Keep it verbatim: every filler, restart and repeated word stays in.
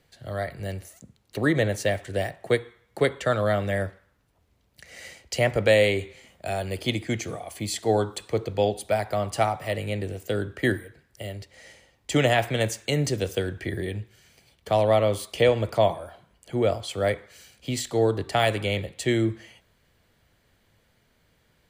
All right, and then th- three minutes after that, quick quick turnaround there. Tampa Bay, uh, Nikita Kucherov, he scored to put the Bolts back on top heading into the third period. And two and a half minutes into the third period, Colorado's Cale Makar, who else, right? He scored to tie the game at two.